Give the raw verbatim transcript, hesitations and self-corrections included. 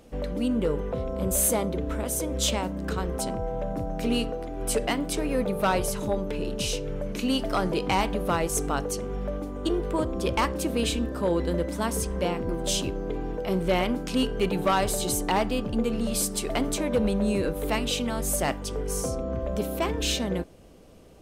the window and send the present chat content. Click to enter your device homepage. Click on the Add Device button. Input the activation code on the plastic bag of chip, and then click the device just added in the list to enter the menu of functional settings. The function of